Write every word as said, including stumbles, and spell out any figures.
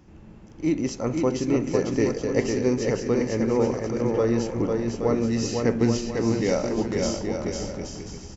It is unfortunate that the accidents happen and no employers would want this happens to their workers.